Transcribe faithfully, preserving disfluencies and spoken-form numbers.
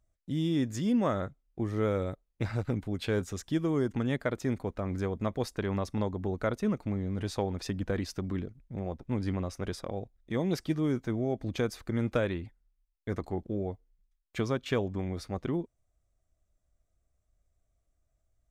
И Дима уже, получается, скидывает мне картинку там, где вот на постере у нас много было картинок, мы нарисованы, все гитаристы были, вот, ну, Дима нас нарисовал. И он мне скидывает его, получается, в комментарий. Я такой, о, что за чел, думаю, смотрю.